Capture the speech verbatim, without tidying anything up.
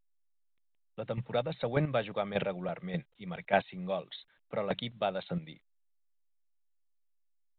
La temporada següent va jugar més regularment i marcà cinc gols, però l'equip va descendir.